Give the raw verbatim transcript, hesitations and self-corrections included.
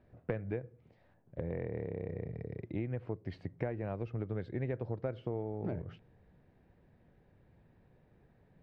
πέντε ε, είναι φωτιστικά, για να δώσουμε λεπτομέρειες. Είναι για το χορτάρι στο... Ναι.